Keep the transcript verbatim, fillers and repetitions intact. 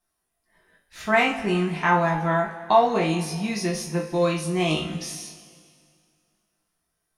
Franklin, however, always uses the boys' names.